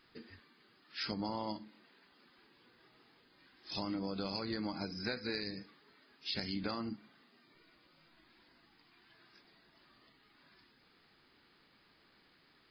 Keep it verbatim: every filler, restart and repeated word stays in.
شما خانواده های معزز شهیدان